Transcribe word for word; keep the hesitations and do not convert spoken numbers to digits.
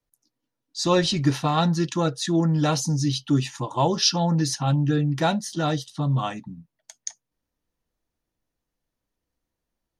Solche Gefahrensituationen lassen sich durch vorausschauendes Handeln ganz leicht vermeiden.